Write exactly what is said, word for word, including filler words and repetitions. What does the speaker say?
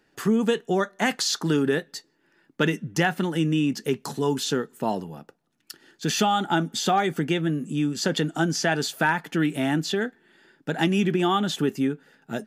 prove it or exclude it, but it definitely needs a closer follow-up. So, Sean, I'm sorry for giving you such an unsatisfactory answer, but I need to be honest with you. Uh,